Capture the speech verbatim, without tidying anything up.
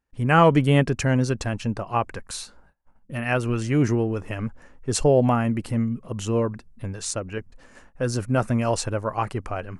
He now began to turn his attention to optics, and as was usual with him, his whole mind became absorbed in this subject, as if nothing else had ever occupied him.